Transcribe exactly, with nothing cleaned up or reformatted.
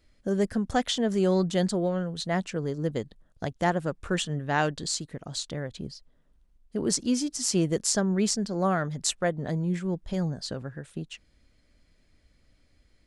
though the complexion of the old gentlewoman was naturally livid, like that of a person vowed to secret austerities. It was easy to see that some recent alarm had spread an unusual paleness over her features.